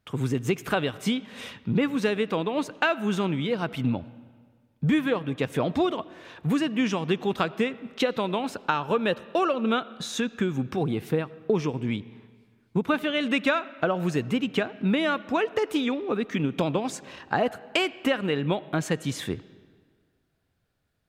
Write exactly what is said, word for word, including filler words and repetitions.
Vous êtes extraverti, mais vous avez tendance à vous ennuyer rapidement. Buveur de café en poudre, vous êtes du genre décontracté qui a tendance à remettre au lendemain ce que vous pourriez faire aujourd'hui. Vous préférez le déca? Alors vous êtes délicat, mais un poil tatillon avec une tendance à être éternellement insatisfait.